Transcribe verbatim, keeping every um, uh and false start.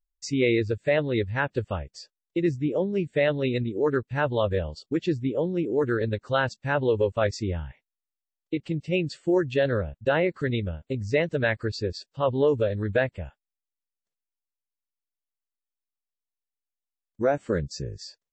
is a family of haptophytes. It is the only family in the order Pavlovales, which is the only order in the class Pavlovophyceae. It contains four genera, Diacronema, Xanthomacrosis, Pavlova and Rebecca. References